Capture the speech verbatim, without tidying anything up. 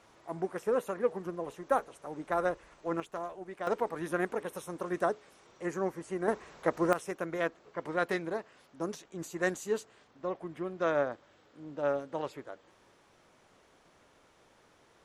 amb vocació de servir al conjunt de la ciutat. Està ubicada on està ubicada, però precisament per aquesta centralitat és una oficina que podrà ser també que podrà atendre doncs, incidències del conjunt de, de, de la ciutat.